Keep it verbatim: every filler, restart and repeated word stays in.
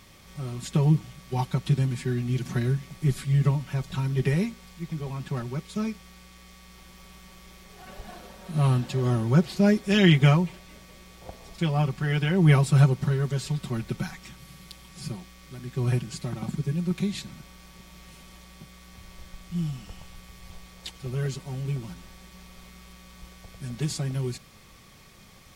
uh, still walk up to them if you're in need of prayer. If you don't have time today, you can go onto our website. Onto our website. There you go. Fill out a prayer there. We also have a prayer vessel toward the back. So let me go ahead and start off with an invocation. Hmm. So there's only one. And this I know is